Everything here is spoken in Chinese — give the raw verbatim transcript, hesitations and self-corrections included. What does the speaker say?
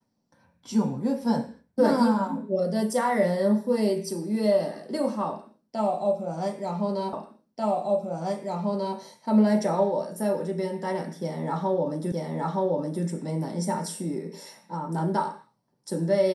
九月份，对，因为那我的家人会九月六号到奥克兰，然后呢，到奥克兰，然后呢，他们来找我，在我这边待两天，然后我们就，然后我们就准备南下去啊、南岛，准备